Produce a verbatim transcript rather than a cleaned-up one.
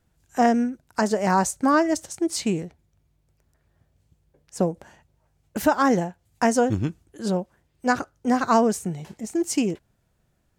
Ähm, also erstmal ist das ein Ziel. So, für alle. Also mhm. so, nach, nach außen hin ist ein Ziel.